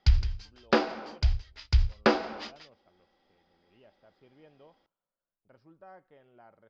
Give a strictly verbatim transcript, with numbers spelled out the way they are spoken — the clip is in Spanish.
lo que ahora, con los ciudadanos a los que debería estar sirviendo, resulta que en la